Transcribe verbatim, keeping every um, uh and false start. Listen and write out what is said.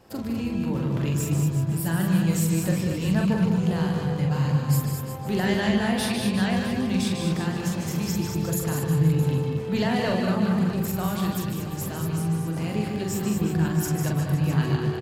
To bili bolj obrezi. Zanje je sveta Helena pomenila nevarnost. Bila je najmlajši in najaktivnejši vulkan iz specialistih v kaskadni verigi. Bila je ogromna kot nožec, ki je postavil v voderih plasti vulkanskega materiala.